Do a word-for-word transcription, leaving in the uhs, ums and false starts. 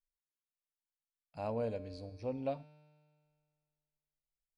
Ah ouais, la maison jaune là?